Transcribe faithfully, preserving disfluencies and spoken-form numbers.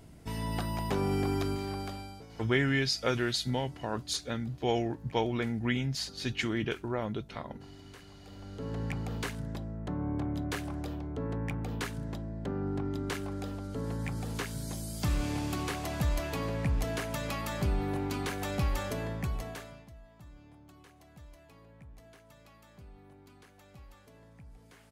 Various other small parks and bow bowling greens situated around the town.